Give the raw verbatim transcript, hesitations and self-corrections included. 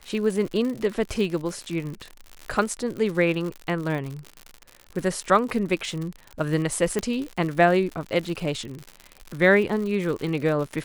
She was an indefatigable student, constantly reading and learning, with a strong conviction of the necessity and value of education, very unusual in a girl of fifteen.